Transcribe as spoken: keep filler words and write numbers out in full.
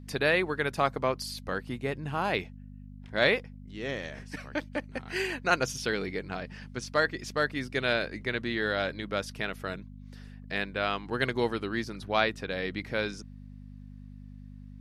Today, we're going to talk about Sparky getting high, right? Yeah, Sparky getting high. Not necessarily getting high, but Sparky Sparky's gonna gonna be your uh, new best Canna friend, and um, we're gonna go over the reasons why today, because